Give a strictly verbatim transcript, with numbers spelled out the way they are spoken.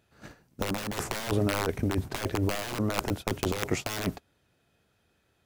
There may be flaws in there that can be detected by other methods such as ultrasonic